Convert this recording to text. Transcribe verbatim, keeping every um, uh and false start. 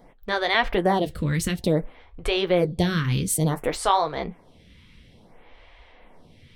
Now then after that, of course, after David dies and after Solomon,